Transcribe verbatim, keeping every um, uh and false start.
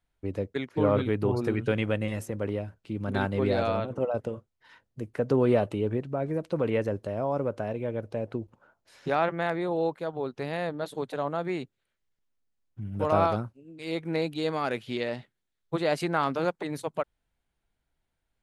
अभी तक फिर बिल्कुल और कोई दोस्त बिल्कुल। भी तो नहीं बने ऐसे बढ़िया कि मनाने भी बिल्कुल आ जाओ ना यार। थोड़ा तो। दिक्कत तो वही आती है फिर, बाकी सब तो बढ़िया चलता है। और बता यार क्या करता है तू। यार मैं अभी वो क्या बोलते हैं, मैं सोच रहा हूँ ना अभी हम्म, थोड़ा, बता बता। एक नई गेम आ रखी है, कुछ ऐसी नाम था, प्रिंस ऑफ